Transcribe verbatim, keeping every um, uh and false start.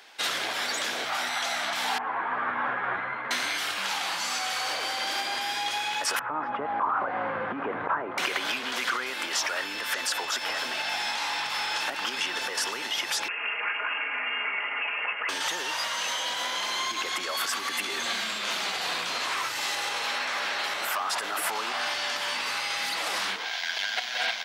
As a fast jet pilot, you get paid to get a uni degree at the Australian Defence Force Academy. That gives you the best leadership skills. And two, you get the office with the view. Fast enough for you?